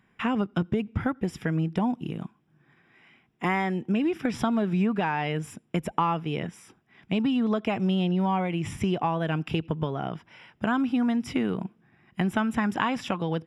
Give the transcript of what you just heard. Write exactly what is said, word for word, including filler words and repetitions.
have a, a big purpose for me, don't you? And maybe for some of you guys, it's obvious. Maybe you look at me and you already see all that I'm capable of, but I'm human too. And sometimes I struggle with